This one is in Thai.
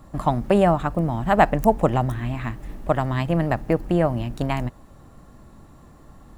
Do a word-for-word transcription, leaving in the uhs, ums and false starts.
ของเปรี้ยวค่ะคุณหมอถ้าแบบเป็นพวกผลไม้อะค่ะผลไม้ที่มันแบบเปรี้ยวๆอย่างเงี้ยกินได้ไหม